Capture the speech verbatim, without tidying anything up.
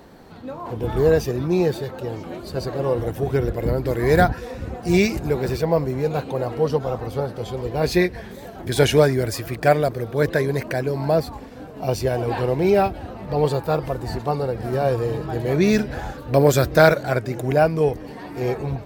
En primer es el M I E S, es quien se hace cargo del refugio del departamento de Rivera, y lo que se llaman viviendas con apoyo para personas en situación de calle, que eso ayuda a diversificar la propuesta y un escalón más hacia la autonomía. Vamos a estar participando en actividades de, de MEVIR, vamos a estar articulando eh, un